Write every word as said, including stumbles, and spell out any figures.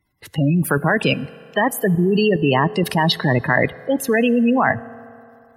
paying for parking. That's the beauty of the Active Cash credit card. It's ready when you are.